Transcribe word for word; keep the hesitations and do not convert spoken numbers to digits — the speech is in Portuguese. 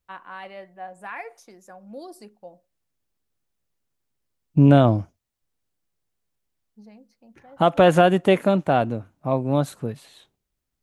A área das artes? É um músico? Não. Gente, quem que é esse? Apesar de ter cantado algumas coisas.